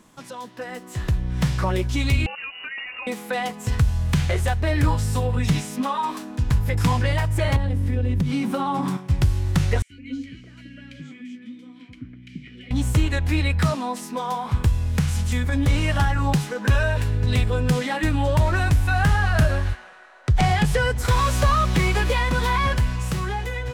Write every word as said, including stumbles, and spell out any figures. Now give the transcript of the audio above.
Tempête, quand l'équilibre est fait, elles appellent l'ours au rugissement, fait trembler la terre et fuir les vivants. Ici depuis les commencements, si tu veux nuire à l'ours le bleu, les grenouilles allumeront le feu. Elles se transforment puis deviennent rêves.